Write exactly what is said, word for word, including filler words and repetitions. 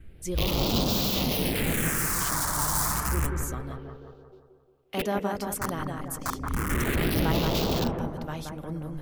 Sie roch Frühlingssonne. Edda war etwas kleiner als ich, mit einem kleinen Körper mit weichen Rundungen.